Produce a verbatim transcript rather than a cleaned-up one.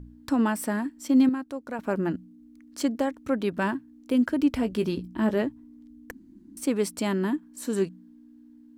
थमासआ चिनेमाट'ग्राफारमोन, सिद्धार्थ प्रदीपआ देंखो दिथागिरि आरो सेबेस्टियानआ सुजुगिरि।